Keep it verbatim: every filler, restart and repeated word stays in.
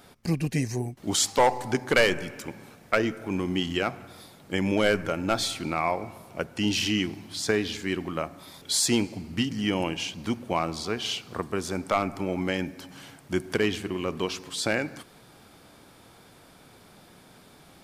produtivo. O estoque de crédito à economia em moeda nacional atingiu seis vírgula cinco bilhões de kwanzas, representando um aumento de três vírgula dois por cento.